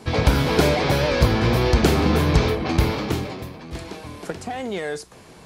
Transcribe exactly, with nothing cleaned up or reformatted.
For ten years,